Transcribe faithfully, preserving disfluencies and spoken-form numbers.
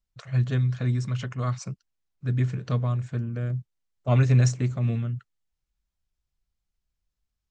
تروح الجيم تخلي جسمك شكله أحسن. ده بيفرق طبعا في ال- معاملة الناس ليك عموما.